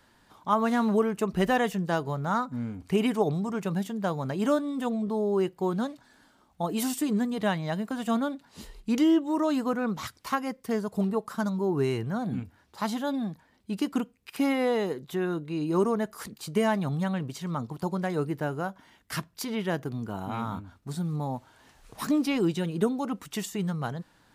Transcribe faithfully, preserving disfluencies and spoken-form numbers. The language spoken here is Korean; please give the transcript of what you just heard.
아, 왜냐면 뭐를 좀 배달해 준다거나 음. 대리로 업무를 좀 해준다거나 이런 정도의 거는 어, 있을 수 있는 일이 아니냐. 그러니까 저는 일부러 이거를 막 타겟해서 공격하는 거 외에는 음. 사실은 이게 그렇게 저기 여론에 큰 지대한 영향을 미칠 만큼 더군다나 여기다가 갑질이라든가 음. 무슨 뭐 황제의 의전 이런 거를 붙일 수 있는 말은